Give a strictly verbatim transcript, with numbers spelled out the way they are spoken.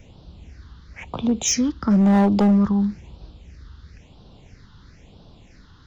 включи канал дом ру.